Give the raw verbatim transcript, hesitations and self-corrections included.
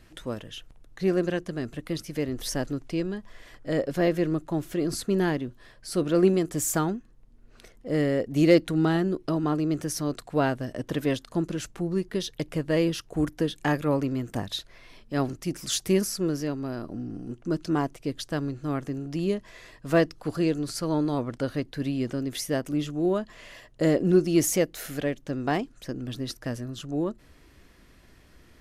horas. Queria lembrar também, para quem estiver interessado no tema, uh, vai haver uma conferência, um seminário sobre alimentação, uh, direito humano a uma alimentação adequada, através de compras públicas a cadeias curtas agroalimentares. É um título extenso, mas é uma, um, uma temática que está muito na ordem do dia. Vai decorrer no Salão Nobre da Reitoria da Universidade de Lisboa, uh, no dia sete de fevereiro também, portanto, mas neste caso em Lisboa.